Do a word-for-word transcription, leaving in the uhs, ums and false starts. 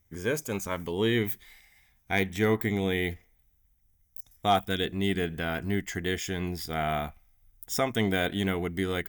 existence. I believe I jokingly thought that it needed uh, new traditions, uh, something that, you know, would be like